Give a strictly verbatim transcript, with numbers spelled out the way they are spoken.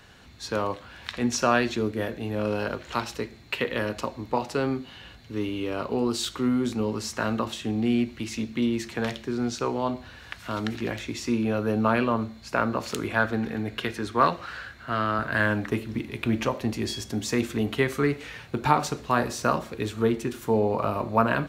So inside you'll get, you know, the plastic kit, uh, top and bottom, the uh, all the screws and all the standoffs you need, P C Bs, connectors and so on. Um, you can actually see, you know, the nylon standoffs that we have in, in the kit as well. Uh, and they can be, it can be dropped into your system safely and carefully. The power supply itself is rated for uh, one amp,